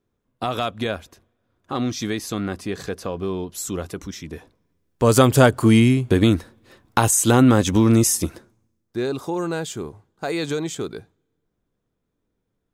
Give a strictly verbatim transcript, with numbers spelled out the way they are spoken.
عقبگرد، همون شیوه سنتی خطابه و صورت پوشیده. بازم تکویی؟ ببین، اصلاً مجبور نیستین. دلخور نشو، هیجانی شده.